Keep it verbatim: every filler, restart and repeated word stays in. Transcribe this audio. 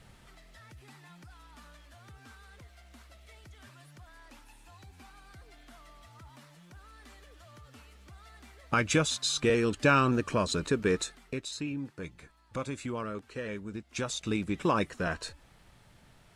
I just scaled down the closet a bit. It seemed big, but if you are okay with it, just leave it like that.